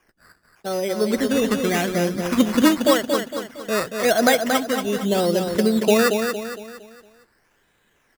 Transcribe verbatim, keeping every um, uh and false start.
So it was the Supreme Court around the Supreme Court, or, or, or, like, no, the Supreme Court